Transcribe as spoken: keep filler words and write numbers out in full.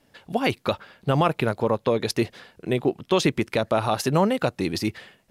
Vaikka nämä markkinakorot oikeasti niin kuin tosi pitkään päähän asti, ne on negatiivisia.